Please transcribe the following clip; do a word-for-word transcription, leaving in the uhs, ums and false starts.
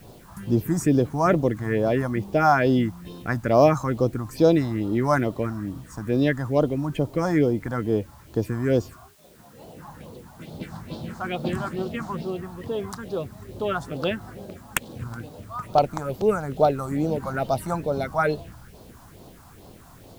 difícil de jugar porque hay amistad, hay, hay trabajo, hay construcción y, y bueno, con, se tenía que jugar con muchos códigos y creo que, que se vio eso. Saca Federal el primer tiempo, todo el tiempo ustedes, muchachos, toda la suerte, ¿eh? Partido de fútbol en el cual lo vivimos con la pasión con la cual